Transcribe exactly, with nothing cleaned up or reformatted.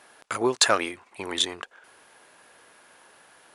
"I will tell you," he resumed.